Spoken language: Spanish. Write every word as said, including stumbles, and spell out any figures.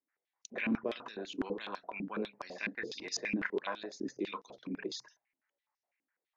Gran parte de su obra la compone en paisajes y escenas rurales de estilo costumbrista.